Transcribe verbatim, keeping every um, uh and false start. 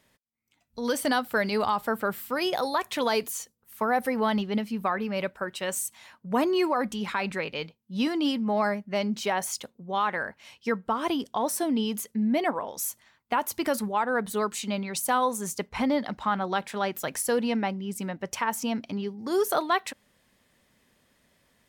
Listen up for a new offer for free electrolytes for everyone, even if you've already made a purchase. When you are dehydrated, you need more than just water. Your body also needs minerals. That's because water absorption in your cells is dependent upon electrolytes like sodium, magnesium, and potassium, and you lose electrolytes.